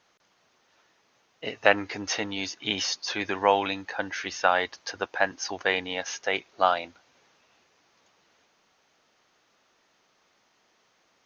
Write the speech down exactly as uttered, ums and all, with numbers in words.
It then continues east through the rolling countryside to the Pennsylvania state line.